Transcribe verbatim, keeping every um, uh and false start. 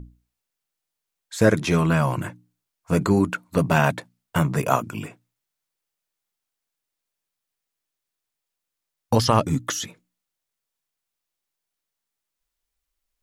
Sergio Leone, The Good, the Bad, and the Ugly. Osa yksi.